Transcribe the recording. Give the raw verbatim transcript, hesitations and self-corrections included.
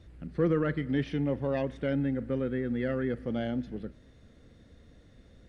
And further recognition of her outstanding ability in the area of finance was a